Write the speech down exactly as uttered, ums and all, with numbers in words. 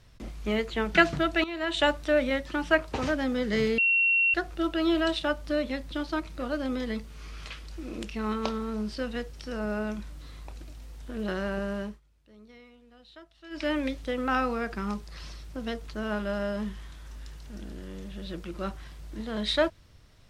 Il tient quatre pour payer la chatte, il tient cinq pour la démêler. Quatre pour payer la chatte, il tient cinq pour la démêler. Quand se fait euh, le payer la chatte faisait miter ma ouais quand se fait euh, le euh, je sais plus quoi la chatte